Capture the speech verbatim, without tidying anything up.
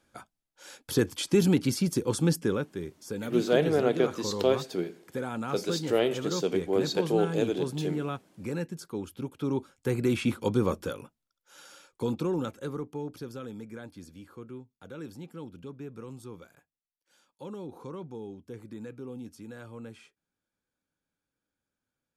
Před čtyřmi tisíci osmisty lety se na východě zrodila choroba, která následně v Evropě k nepoznání pozměnila genetickou strukturu tehdejších obyvatel. Kontrolu nad Evropou převzali migranti z východu a dali vzniknout době bronzové. Onou chorobou tehdy nebylo nic jiného než